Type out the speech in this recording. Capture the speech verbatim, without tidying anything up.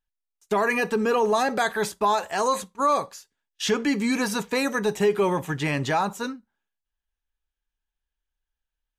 Starting at the middle linebacker spot, Ellis Brooks should be viewed as a favorite to take over for Jan Johnson.